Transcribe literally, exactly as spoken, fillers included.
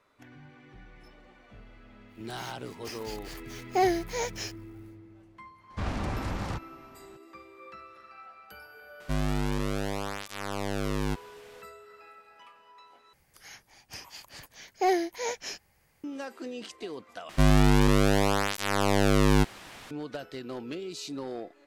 なるほど。学に来ておったわ。芋立ての名士の